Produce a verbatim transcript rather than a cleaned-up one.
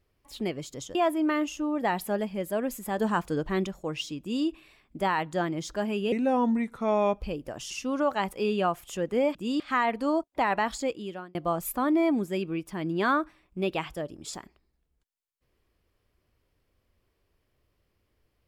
نوشته شد. از این منشور در سال هزار و سیصد و هفتاد و پنج خورشیدی در دانشگاه ییل آمریکا پیدا شد. شور و قطعه یافت شده دی هر دو در بخش ایران باستان موزه بریتانیا نگهداری میشن.